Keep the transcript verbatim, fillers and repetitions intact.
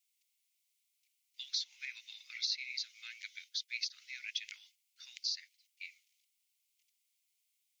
Also available are a series of manga books based on the original, called Sept Game.